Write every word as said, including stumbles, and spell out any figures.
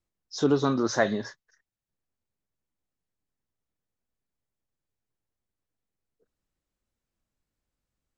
Solo son dos años.